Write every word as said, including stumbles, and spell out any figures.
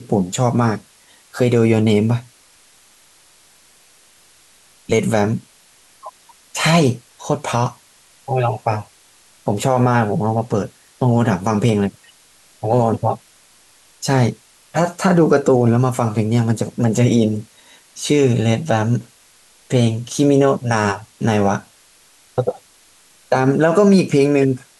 ญี่ปุ่นชอบมากเคยดู Your Name ป่ะ Red Vamp ใช่โคตรเพราะโอ้ยลองฟังผมชอบมากผมลองมาเปิดลองมาดับฟังเพลงเลยผมก็ลองเพราะใช่ถ้าถ้าดูการ์ตูนแล้วมาฟังเพลงเนี้ยมันจะมันจะอินชื่อ Red Vamp เพลงคิมิโนะนาไนวะตามแล้วก็มีอีกเพลงหนึ่ง